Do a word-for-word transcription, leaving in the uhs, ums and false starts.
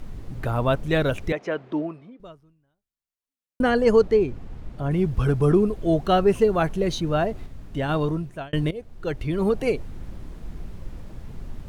गावातल्या रस्त्याच्या दोन्ही बाजूंना नाले होते आणि भडभडून ओकावेसे वाटल्याशिवाय त्यावरून चालणे कठीण होते.